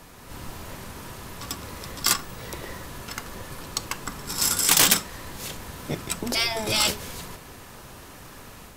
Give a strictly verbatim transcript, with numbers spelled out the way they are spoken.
全然